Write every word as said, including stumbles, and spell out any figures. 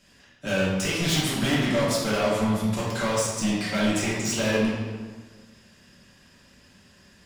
Äh, technische Probleme gab es bei der Aufnahme vom Podcast, die Qualität ist leider